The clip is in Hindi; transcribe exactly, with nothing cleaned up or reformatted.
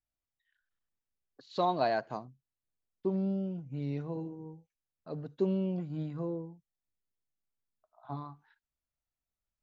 सॉन्ग आया था, तुम ही हो, अब तुम ही हो। हाँ